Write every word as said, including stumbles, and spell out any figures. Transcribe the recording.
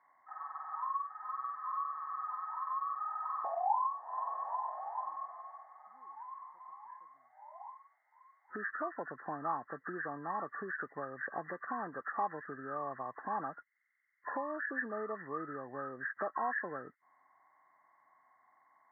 He's careful to point out that these are not acoustic waves of the kind that travel through the air of our planet. Chorus is made of radio waves that oscillate.